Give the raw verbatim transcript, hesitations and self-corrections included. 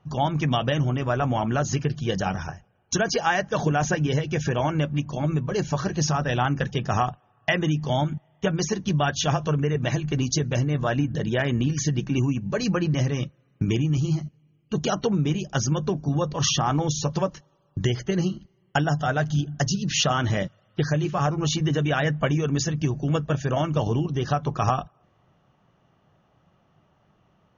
कौम के माबैन होने वाला मामला जिक्र किया जा रहा है। चुनांचे आयत का खुलासा यह है कि फिरौन ने अपनी कौम में बड़े फख्र के साथ ऐलान करके कहा, ऐ मेरी कौम, क्या मिस्र की बादशाहत और मेरे महल के नीचे बहने वाली दरियाए नील से निकली हुई बड़ी बड़ी नहरें मेरी नहीं हैं? तो क्या तुम मेरी अजमत व कुव्वत और शानो सतवत देखते नहीं? अल्लाह ताला की अजीब शान है कि खलीफा हारून रशीद ने जब ये आयत पढ़ी और मिस्र की हुकूमत पर फिरौन का गुरूर देखा तो कहा,